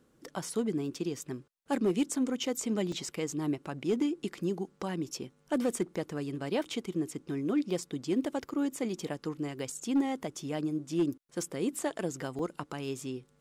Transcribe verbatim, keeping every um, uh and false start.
особенно интересным. Армавирцам вручат символическое знамя Победы и книгу памяти. А двадцать пятого января в четырнадцать ноль ноль для студентов откроется литературная гостиная «Татьянин день». Состоится разговор о поэзии.